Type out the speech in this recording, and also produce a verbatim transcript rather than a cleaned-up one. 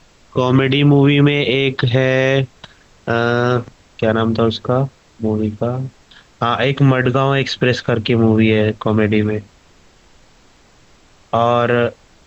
Comedy movie में एक है, आ, क्या नाम था उसका मूवी का। हाँ, एक मडगांव एक्सप्रेस करके मूवी है कॉमेडी में। और